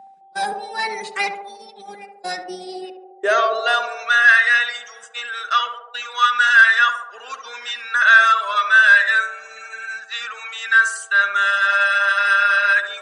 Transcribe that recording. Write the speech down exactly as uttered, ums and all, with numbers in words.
وهو الحكيم الخبير يعلم ما يلج في الأرض وما يخرج منها وما ينزل من السماء